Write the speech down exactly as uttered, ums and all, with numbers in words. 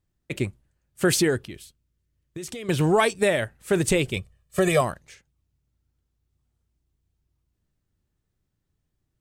taking for Syracuse. This game is right there for the taking for the Orange.